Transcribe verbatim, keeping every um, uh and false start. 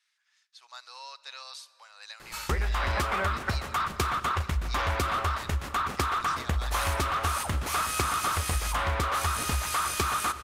Sumando otros, bueno, de la universidad.